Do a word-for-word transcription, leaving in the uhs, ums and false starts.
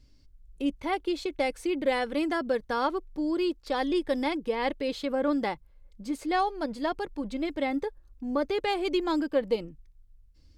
इत्थै किश टैक्सी ड्राइवरें दा बर्ताव पूरी चाल्ली कन्नै गैर पेशेवर होंदा ऐ जिसलै ओह् मंजला पर पुज्जने परैंत्त मते पैहे दी मंग करदे न।